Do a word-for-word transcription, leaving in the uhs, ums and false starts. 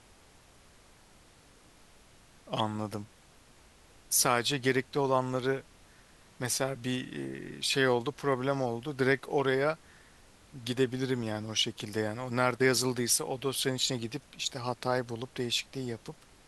Anladım. Sadece gerekli olanları, mesela bir e, şey oldu, problem oldu. Direkt oraya gidebilirim yani o şekilde yani. O nerede yazıldıysa o dosyanın içine gidip işte hatayı bulup değişikliği yapıp